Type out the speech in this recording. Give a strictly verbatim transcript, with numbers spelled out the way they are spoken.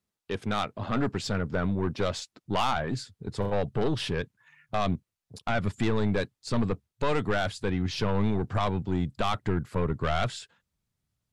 if not one hundred percent of them, were just lies. It's all bullshit. Um, I have a feeling that some of the photographs that he was showing were probably doctored photographs.